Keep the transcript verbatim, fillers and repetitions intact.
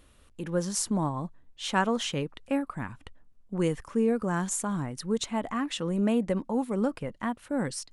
It was a small, shuttle-shaped aircraft, with clear glass sides which had actually made them overlook it at first.